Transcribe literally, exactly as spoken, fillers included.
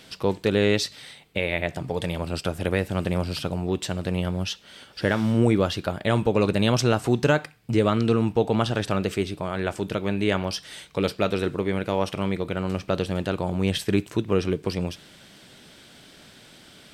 cócteles, eh, tampoco teníamos nuestra cerveza, no teníamos nuestra kombucha, no teníamos... O sea, era muy básica. Era un poco lo que teníamos en la food truck, llevándolo un poco más al restaurante físico. En la food truck vendíamos con los platos del propio mercado gastronómico, que eran unos platos de metal como muy street food, por eso le pusimos